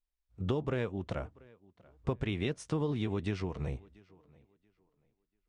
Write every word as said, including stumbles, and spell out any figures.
«Доброе утро», — поприветствовал его дежурный.